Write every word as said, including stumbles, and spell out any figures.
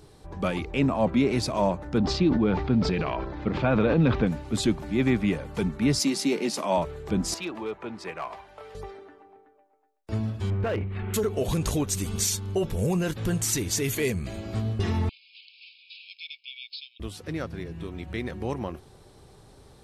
by n a b s a punt co punt z a. Vir verdere inligting besoek w w w punt b c c s a punt co punt z a. Tyd vir oggendgodsdiens op honderd punt ses F M. Ons in die ateljee Dominee Ben Borman.